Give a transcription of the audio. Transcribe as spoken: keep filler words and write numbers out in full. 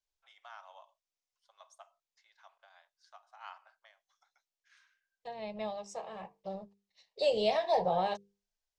ดีมากครับอ่ะสำหรับสัตว์ที่ทำได้สะสะอาดนะแมวใช่แมวรักสะอาดเนาะอย่างนี้ถ้าเกิดแบบว่าใช่